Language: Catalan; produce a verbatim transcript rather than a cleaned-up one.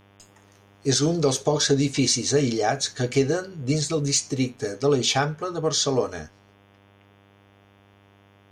És un dels pocs edificis aïllats que queden dins del districte de l'Eixample de Barcelona.